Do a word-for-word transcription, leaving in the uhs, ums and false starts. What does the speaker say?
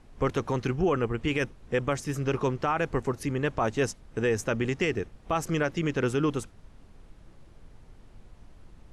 për të kontribuar në përpjekjet e bashkësisë ndërkombëtare për forcimin e paqes dhe stabilitetit. Pas miratimit të rezolutës